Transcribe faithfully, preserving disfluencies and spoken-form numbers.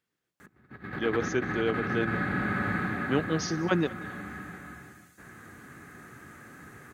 Les recettes de la Madeleine. Mais on, on s'éloigne.